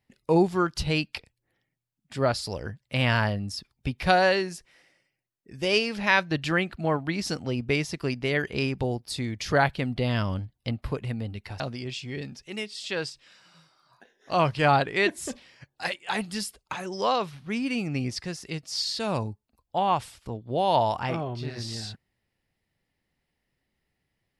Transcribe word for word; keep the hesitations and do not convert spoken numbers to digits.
overtake Dressler. And because they've had the drink more recently, basically they're able to track him down and put him into custody. How the issue ends. And it's just, oh God, it's, I, I just, I love reading these because it's so off the wall. I oh, just, man, yeah.